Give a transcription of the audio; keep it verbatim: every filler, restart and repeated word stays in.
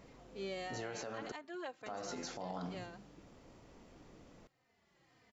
Yeah, zero yeah. seven I, I do have friends five six four one. Yeah.